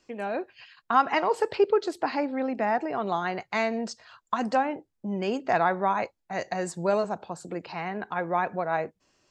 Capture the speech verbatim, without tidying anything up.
you know, um, and also people just behave really badly online, and I don't need that. I write as well as I possibly can. I write what I